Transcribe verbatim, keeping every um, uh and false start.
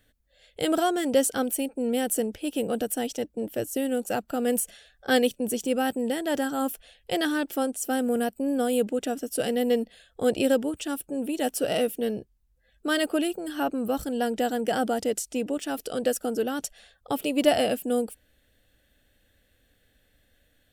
Im Rahmen des am zehnten März in Peking unterzeichneten Versöhnungsabkommens einigten sich die beiden Länder darauf, innerhalb von zwei Monaten neue Botschafter zu ernennen und ihre Botschaften wieder zu eröffnen. Meine Kollegen haben wochenlang daran gearbeitet, die Botschaft und das Konsulat auf die Wiedereröffnung